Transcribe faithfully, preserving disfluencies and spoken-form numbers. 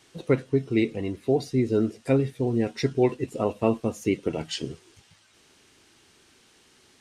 Spread quickly, and in four seasons, California tripled its alfalfa seed production.